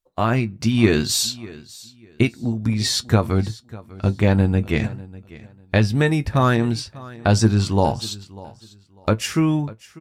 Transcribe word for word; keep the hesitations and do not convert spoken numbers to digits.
ideas, it will be discovered again and again, as many times as it is lost. A true